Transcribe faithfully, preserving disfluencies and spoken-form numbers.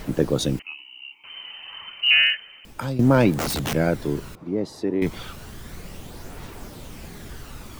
tante cose in... Hai mai desiderato di essere